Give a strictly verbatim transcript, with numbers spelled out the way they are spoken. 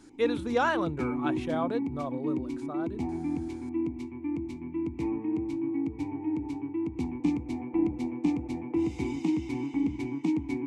"It is the Islander," I shouted, not a little excited.